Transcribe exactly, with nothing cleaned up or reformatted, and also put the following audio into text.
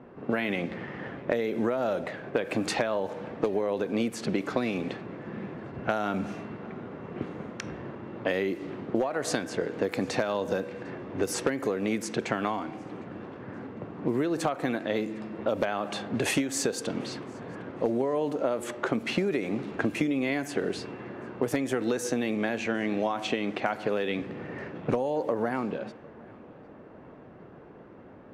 raining, a rug that can tell the world it needs to be cleaned, um, a water sensor that can tell that the sprinkler needs to turn on. We're really talking a, about diffuse systems, a world of computing, computing answers, where things are listening, measuring, watching, calculating, but all around us.